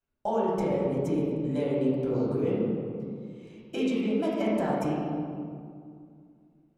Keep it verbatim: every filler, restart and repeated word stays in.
alternative learning program. Iġifieri meta qed tagħti